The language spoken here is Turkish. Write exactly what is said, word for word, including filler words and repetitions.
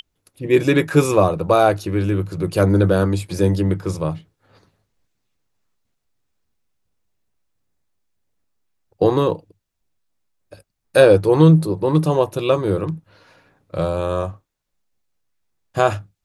Kibirli bir kız vardı. Bayağı kibirli bir kız. Böyle kendini beğenmiş bir zengin bir kız var. Onu evet onun onu tam hatırlamıyorum. Ee, heh,